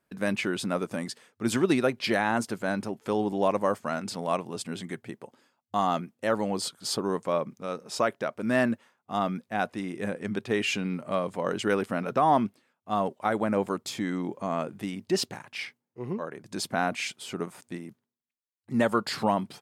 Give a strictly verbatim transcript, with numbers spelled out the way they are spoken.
adventures and other things. But it was a really like jazzed event filled with a lot of our friends and a lot of listeners and good people. Um, everyone was sort of uh, uh, psyched up. And then um, at the uh, invitation of our Israeli friend Adam, uh, I went over to uh, the Dispatch mm-hmm. party. The Dispatch, sort of the never Trump